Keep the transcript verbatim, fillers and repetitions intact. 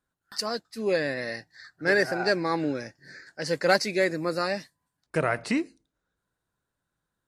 चाचू है, मैंने समझा मामू है। अच्छा कराची गए थे, मजा आया? कराची